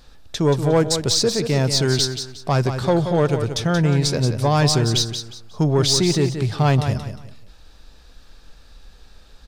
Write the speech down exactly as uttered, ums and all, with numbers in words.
to avoid specific answers by the cohort of attorneys and advisors who were seated behind him.